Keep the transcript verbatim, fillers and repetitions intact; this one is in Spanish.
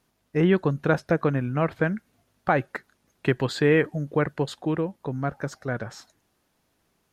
Ello contrasta con el Northern Pike, que posee un cuerpo oscuro con marcas claras.